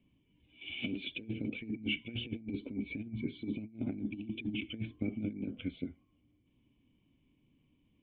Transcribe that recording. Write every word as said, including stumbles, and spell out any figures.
Als stellvertretende Sprecherin des Konzerns ist Susanne eine beliebte Gesprächspartnerin der Presse.